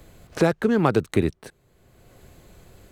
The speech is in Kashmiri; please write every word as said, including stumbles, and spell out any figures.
ژٕ ہٮ۪ککھٕ مےٚ مدتھ کٔرِتھ؟